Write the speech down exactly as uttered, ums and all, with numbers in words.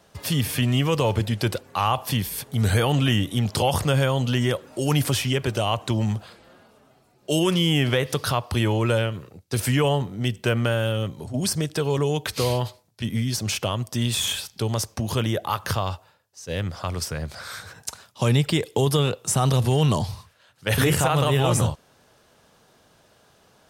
Pfiffe-Niveau da bedeutet Abpfiff im Hörnli, im trockenen Hörnli, ohne Verschiebedatum, ohne Wetterkapriolen, dafür mit dem äh, Hausmeteorolog da bei uns am Stammtisch, Thomas Bucheli, aka Sam. Hallo Sam. Hoi Niki oder Sandra Bohner. Wer ist Sandra Bohner?